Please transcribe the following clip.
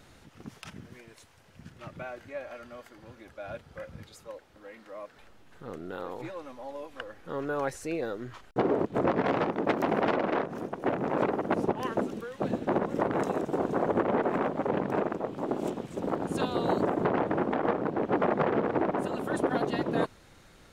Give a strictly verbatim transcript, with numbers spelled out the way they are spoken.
I mean, it's not bad yet. I don't know if it will get bad, but I just felt the rain dropped. Oh no. I'm feeling them all over. Oh no, I see them. Storms are brewing. So, so the first project that